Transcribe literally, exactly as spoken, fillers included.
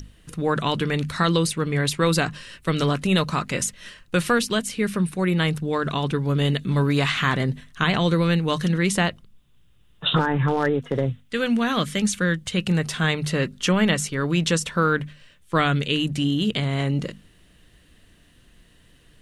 Ward Alderman Carlos Ramirez Rosa from the Latino Caucus. But first, let's hear from forty-ninth Ward Alderwoman Maria Hadden. Hi, Alderwoman. Welcome to Reset. Hi, how are you today? Doing well. Thanks for taking the time to join us here. We just heard from A D and